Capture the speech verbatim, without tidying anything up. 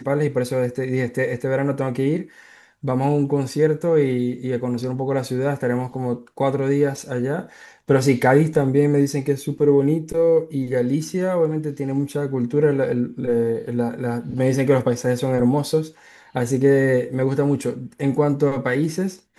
principales y por eso este, dije, este, este verano tengo que ir. Vamos a un concierto y, y a conocer un poco la ciudad. Estaremos como cuatro días allá. Pero sí, Cádiz también me dicen que es súper bonito y Galicia obviamente tiene mucha cultura. la- el- le- la- la- me dicen que los paisajes son hermosos. Así que me gusta mucho. En cuanto a países.